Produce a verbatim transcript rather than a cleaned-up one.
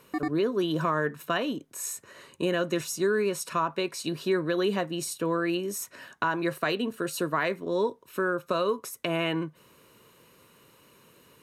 really hard fights. You know, they're serious topics. You hear really heavy stories. Um, you're fighting for survival for folks. And